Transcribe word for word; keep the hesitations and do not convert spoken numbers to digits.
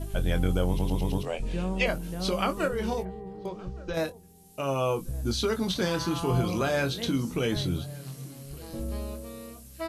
I think I knew that one was right. Yeah, so I'm very hopeful that uh, the circumstances for his last two places